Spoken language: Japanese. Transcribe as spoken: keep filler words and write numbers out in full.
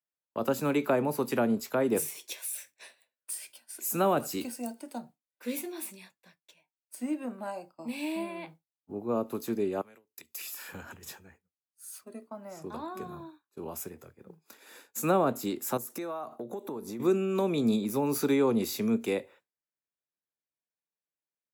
私の理解もそちらに近いです。ツイキャス。ツイキャス。すなわち、ツイキャスやってたの？クリスマスにあったっけ？ずいぶん前か。ねえ、うん。僕が途中でやめろって言ってきたあれじゃないの。それかね。そうだっけな。ちょっと忘れたけど。すなわち、サスケはおことを自分のみに依存するように仕向け、